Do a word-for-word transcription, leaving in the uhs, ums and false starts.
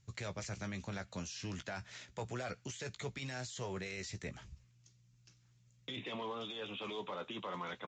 qué va a pasar también con la consulta popular. ¿Usted qué opina sobre ese tema? Cristian, muy buenos días. Un saludo para ti, para María